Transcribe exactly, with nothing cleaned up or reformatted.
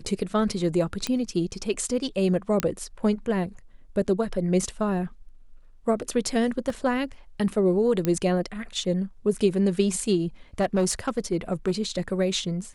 took advantage of the opportunity to take steady aim at Roberts point blank, but the weapon missed fire. Roberts returned with the flag, and for reward of his gallant action was given the V C, that most coveted of British decorations.